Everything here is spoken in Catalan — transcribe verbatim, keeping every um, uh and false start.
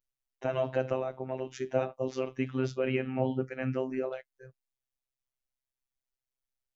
Tant al català com a l'occità, els articles varien molt depenent del dialecte.